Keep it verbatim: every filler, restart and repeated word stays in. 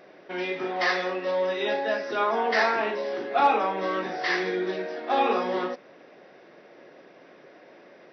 I don't know if that's alright. All I want is you. All I want.